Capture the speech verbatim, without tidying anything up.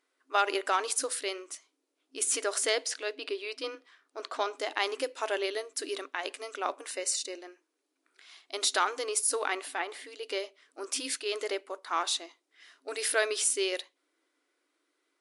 war ihr gar nicht so fremd, ist sie doch selbst gläubige Jüdin und konnte einige Parallelen zu ihrem eigenen Glauben feststellen. Entstanden ist so eine feinfühlige und tiefgehende Reportage, und ich freue mich sehr,